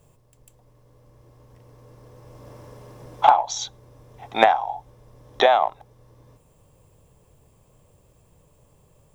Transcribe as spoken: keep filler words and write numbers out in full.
House. Now. Down.